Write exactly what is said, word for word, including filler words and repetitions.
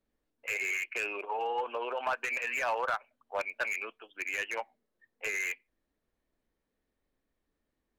eh, que duró, no duró más de media hora, cuarenta minutos diría yo. Eh,